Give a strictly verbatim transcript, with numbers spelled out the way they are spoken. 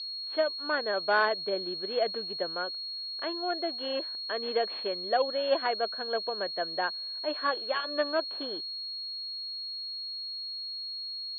ꯆꯞ ꯃꯥꯟꯅꯕ ꯗꯦꯂꯤꯚꯔꯤ ꯑꯗꯨꯒꯤꯗꯃꯛ ꯑꯩꯉꯣꯟꯗꯒꯤ ꯑꯅꯤꯔꯛ ꯁꯦꯟ ꯂꯧꯔꯦ ꯍꯥꯏꯕ ꯈꯪꯂꯛꯄ ꯃꯇꯝꯗ ꯑꯩꯍꯥꯛ ꯌꯥꯝꯅ ꯉꯛꯈꯤ꯫